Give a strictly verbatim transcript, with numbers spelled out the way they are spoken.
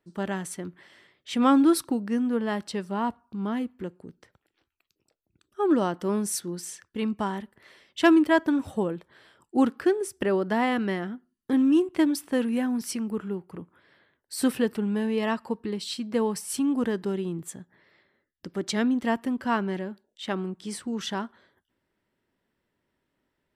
supărasem și m-am dus cu gândul la ceva mai plăcut. Am luat-o în sus, prin parc, și am intrat în hol. Urcând spre odaia mea, în minte îmi stăruia un singur lucru. Sufletul meu era copleșit de o singură dorință. După ce am intrat în cameră și am închis ușa,